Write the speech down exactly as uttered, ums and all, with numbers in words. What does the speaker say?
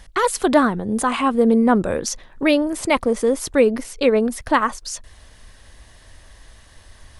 As for diamonds, I have them in numbers. Rings, necklaces, sprigs, earrings, clasps.